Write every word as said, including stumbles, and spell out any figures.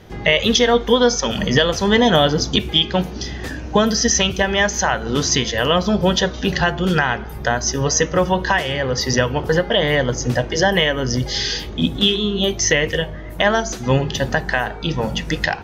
É, em geral todas são, mas elas são venenosas e picam quando se sentem ameaçadas, ou seja, elas não vão te picar do nada, tá? Se você provocar elas, fizer alguma coisa para elas, tentar pisar nelas e, e, e etcétera, elas vão te atacar e vão te picar.